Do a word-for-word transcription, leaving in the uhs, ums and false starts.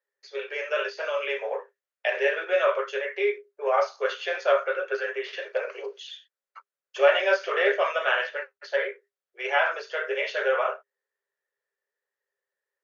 This will be in the listen only mode, and there will be an opportunity to ask questions after the presentation concludes. Joining us today from the management side, we have Mister Dinesh Agarwal,